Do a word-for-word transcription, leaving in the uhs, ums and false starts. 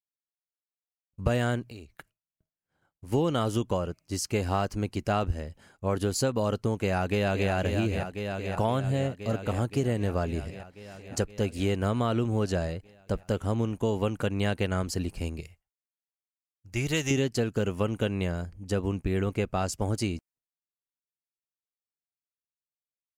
बयान एक। वो नाजुक औरत जिसके हाथ में किताब है और जो सब औरतों के आगे आगे आ रही है, आगे, आगे, कौन है और कहाँ की रहने वाली है। जब तक ये न मालूम हो जाए तब तक हम उनको वन कन्या के नाम से लिखेंगे। धीरे धीरे चलकर वन कन्या जब उन पेड़ों के पास पहुंची